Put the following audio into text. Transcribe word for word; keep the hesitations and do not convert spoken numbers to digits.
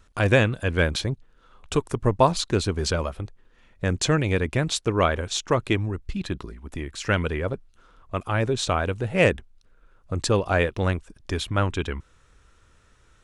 I then, advancing, took the proboscis of his elephant, and turning it against the rider, struck him repeatedly with the extremity of it on either side of the head, until I at length dismounted him.